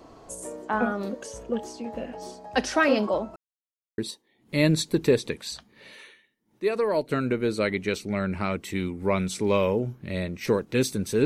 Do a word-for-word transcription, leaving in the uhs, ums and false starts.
Um, oh, let's, let's do this. A triangle. And statistics. The other alternative is I could just learn how to run slow and short distances.